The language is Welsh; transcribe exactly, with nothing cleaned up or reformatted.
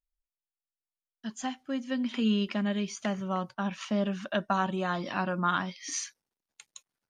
Atebwyd fy nghri gan yr Eisteddfod ar ffurf y bariau ar y maes.